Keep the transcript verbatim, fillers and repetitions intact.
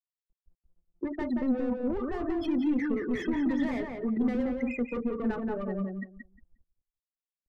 Słychać było głuche wycie wichru i szum drzew uginających się pod jego napływem.